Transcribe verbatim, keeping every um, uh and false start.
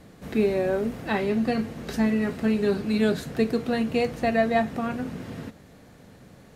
Yeah, I am going to plan on putting those, you know, sticker blankets that I've wrapped on them.